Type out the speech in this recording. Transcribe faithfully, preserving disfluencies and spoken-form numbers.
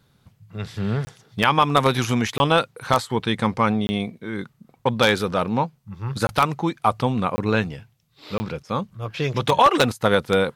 Mhm. Ja mam nawet już wymyślone hasło tej kampanii y, oddaję za darmo. Mhm. Zatankuj atom na Orlenie. Dobre, co? No pięknie. Bo to Orlen stawia te